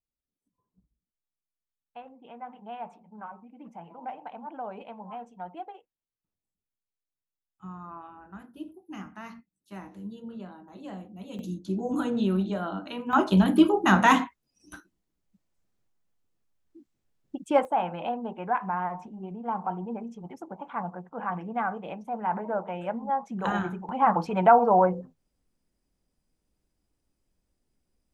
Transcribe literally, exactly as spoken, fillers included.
Em thì em đang định nghe là chị nói cái tình trải nghiệm lúc nãy mà em ngắt lời ấy, em muốn nghe chị nói tiếp ấy. Ờ, nói tiếp khúc nào ta? Chà, tự nhiên bây giờ nãy giờ nãy giờ chị chị buông hơi nhiều, giờ em nói chị nói tiếp khúc nào ta? Chị chia sẻ với em về cái đoạn mà chị đi làm quản lý như thế thì chị phải tiếp xúc với khách hàng ở cái cửa hàng đấy như nào đi, để em xem là bây giờ cái um, trình độ về À, dịch vụ khách hàng của chị đến đâu rồi.